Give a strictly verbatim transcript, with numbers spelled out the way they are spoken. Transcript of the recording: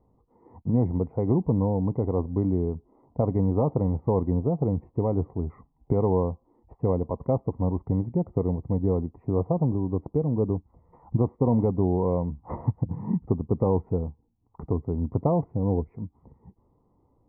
Не очень большая группа, но мы как раз были организаторами, соорганизаторами фестиваля «Слышь», первого фестиваля подкастов на русском языке, который вот мы делали в две тысячи двадцатом году, в две тысячи двадцать первом году. В двадцать втором году э, кто-то пытался, кто-то не пытался, ну, в общем,